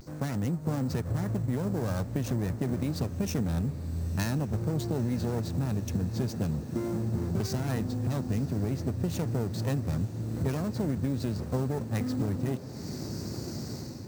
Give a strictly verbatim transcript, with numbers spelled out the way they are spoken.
Farming forms a part of the overall fishery activities of fishermen and of the coastal resource management system. Besides helping to raise the fisherfolk's income, it also reduces over exploitation.